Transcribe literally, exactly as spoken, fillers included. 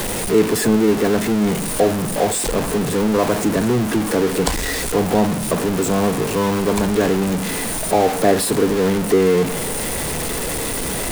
e possiamo dire che alla fine ho, ho appunto seguendo la partita, non tutta perché un po' appunto sono, sono andato a mangiare, quindi ho perso praticamente